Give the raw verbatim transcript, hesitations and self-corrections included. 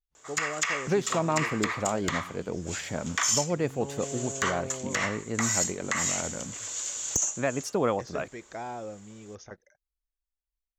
Ryssland anföll Ukraina för ett år sedan. Vad har det fått för återverkningar i den här delen av världen? Väldigt stora återverkningar.